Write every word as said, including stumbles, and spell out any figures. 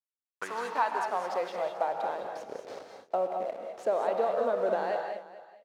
So we've had this conversation like five times. Okay, so I don't remember that.